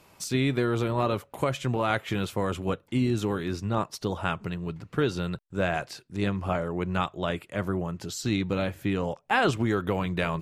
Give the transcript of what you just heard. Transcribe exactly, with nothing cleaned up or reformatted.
See, there's a lot of questionable action as far as what is or is not still happening with the prison that the Empire would not like everyone to see, but I feel as we are going down